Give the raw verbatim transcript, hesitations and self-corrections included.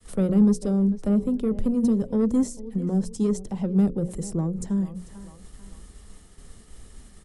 Fred, I must own that I think your opinions are the oldest and mustiest I have met with this long time.